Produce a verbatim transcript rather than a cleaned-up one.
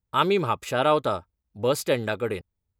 आमी म्हापश्यां रावता, बस स्टँडा कडेन.